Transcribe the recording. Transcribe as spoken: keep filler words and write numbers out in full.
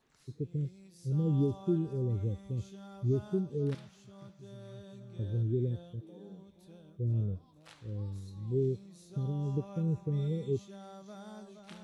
Tıpkı ama yeşil olacak. Bak, yeşil olacak. Yılakta. Yani e, bu sarardıktan sonra